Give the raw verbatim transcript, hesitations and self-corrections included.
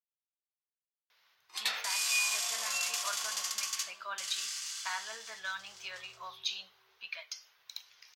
In fact, heterolanguage algorithmic psychology parallels the learning theory of Jean Piaget.